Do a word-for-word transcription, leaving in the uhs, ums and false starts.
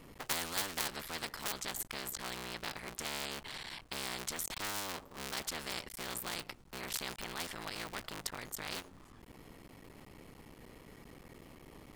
I love that before the call, Jessica was telling me about her day and just how much of it feels like your Champagne life and what you're working towards, right?